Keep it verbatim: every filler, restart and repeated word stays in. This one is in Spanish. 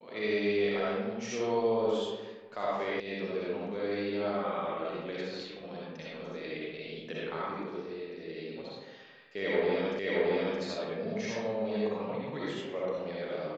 Eh, hay muchos cafés donde uno puede ir a hablar inglés, así como en temas de intercambio, pues, de, de idiomas, que obviamente, que obviamente sale mucho, muy económico y es un rato muy agradable.